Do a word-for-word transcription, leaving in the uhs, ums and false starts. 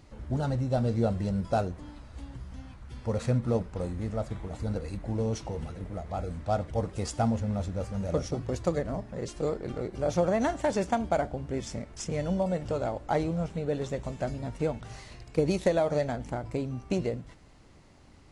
Una medida medioambiental, por ejemplo, prohibir la circulación de vehículos con matrícula par o impar porque estamos en una situación de alerta. Por supuesto que no. Esto, las ordenanzas están para cumplirse. Si en un momento dado hay unos niveles de contaminación que dice la ordenanza que impiden